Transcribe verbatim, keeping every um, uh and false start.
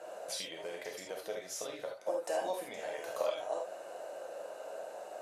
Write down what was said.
تسجيل ذلك في دفتره الصغيرة. وفي النهاية قال